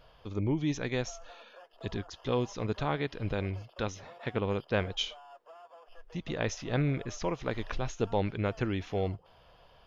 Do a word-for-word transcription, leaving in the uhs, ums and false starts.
of the movies, I guess. It explodes on the target and then does a heck of a lot of damage. D P I C M is sort of like a cluster bomb in artillery form.